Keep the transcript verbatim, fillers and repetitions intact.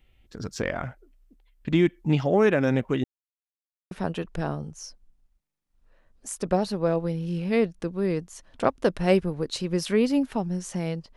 så att säga. För det är ju, ni har ju den energin. five hundred pounds. Mister Butterwell, when he heard the words, dropped the paper which he was reading from his hand